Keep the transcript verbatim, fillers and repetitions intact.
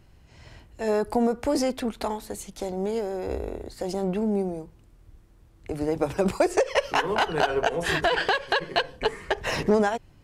euh, Qu'on me posait tout le temps, ça s'est calmé. Euh, ça vient d'où, Miu Miu? Et vous n'allez pas me la poser? Non, non, je connais la réponse. Mais on arrête.